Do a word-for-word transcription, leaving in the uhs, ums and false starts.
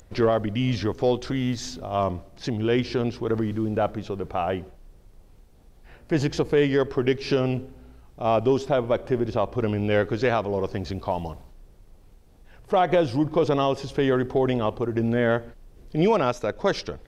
your R B Ds, your fault trees, um, simulations, whatever you do in that piece of the pie. Physics of failure, prediction, uh, those type of activities, I'll put them in there because they have a lot of things in common. FRACAS, root cause analysis, failure reporting, I'll put it in there. And you want to ask that question.